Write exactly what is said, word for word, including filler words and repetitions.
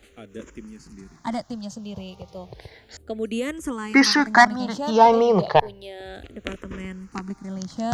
ada timnya sendiri. Ada timnya sendiri gitu. Kemudian selain Indonesia juga punya departemen public relation